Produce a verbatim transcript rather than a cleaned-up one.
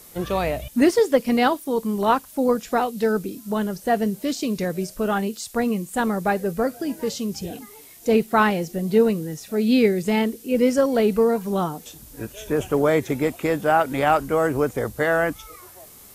Enjoy it. This is the Canal Fulton Lock four Trout Derby, one of seven fishing derbies put on each spring and summer by the Berkeley fishing team. Dave Fry has been doing this for years, and it is a labor of love. It's just a way to get kids out in the outdoors with their parents